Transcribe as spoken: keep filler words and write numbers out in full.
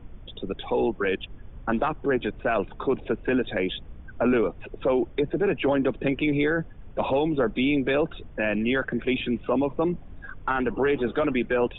to the toll bridge, and that bridge itself could facilitate a Luas. So it's a bit of joined up thinking here. The homes are being built, uh, near completion, some of them, and a bridge is going to be built